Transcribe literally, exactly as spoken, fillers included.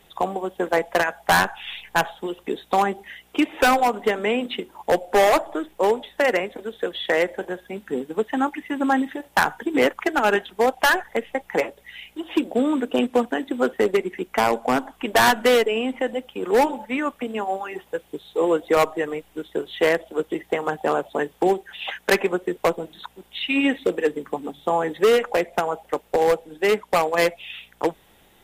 como você vai tratar as suas questões, que são, obviamente, opostos ou diferentes do seu chefe ou da sua empresa. Você não precisa manifestar. Primeiro, porque na hora de votar é secreto. E segundo, que é importante você verificar o quanto que dá aderência daquilo. Ouvir opiniões das pessoas e, obviamente, dos seus chefes, se vocês têm umas relações boas, para que vocês possam discutir sobre as informações, ver quais são as propostas, ver qual é o